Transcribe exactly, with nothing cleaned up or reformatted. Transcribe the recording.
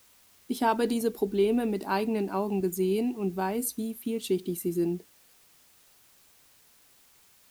Ich habe diese Probleme mit eigenen Augen gesehen und weiß, wie vielschichtig sie sind.